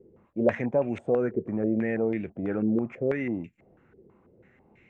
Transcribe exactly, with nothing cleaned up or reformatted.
y la gente abusó de que tenía dinero y le pidieron mucho y,